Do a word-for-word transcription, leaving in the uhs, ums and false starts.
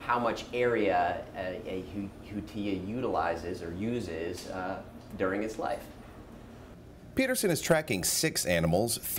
how much area a, a Hutia utilizes or uses uh, during its life. Peterson is tracking six animals.